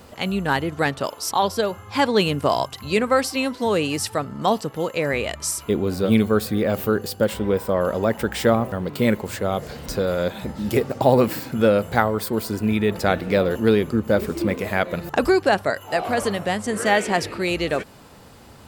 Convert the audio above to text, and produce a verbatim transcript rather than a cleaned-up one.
and United Rentals. Also heavily involved, university employees from multiple areas. It was a university effort, especially with our electric shop, our mechanical shop, to get all of the power sources needed tied together. Really a group effort to make it happen. A group effort that President Benson says has created a